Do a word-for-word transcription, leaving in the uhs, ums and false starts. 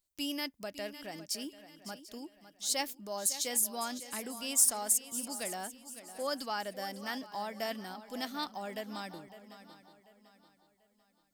Peanut butter crunchy ಮತ್ತು Chefboss schezwan ಅಡುಗೆ sauce ಇವುಗಳ ಹೋದ್ವಾರದ ನನ್ ಆರ್ಡರ್‌ನ ಪುನಃ ಆರ್ಡರ್ ಮಾಡು.